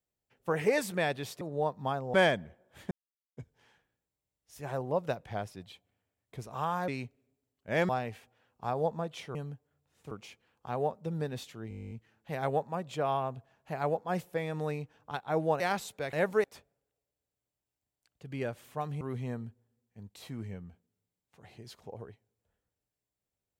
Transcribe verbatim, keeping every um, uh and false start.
For his majesty want my life. Men. See, I love that passage because I am life. I want my church. I want the ministry. Hey, I want my job. Hey, I want my family. I, I want aspect, every to be a from him, through him, and to him for his glory.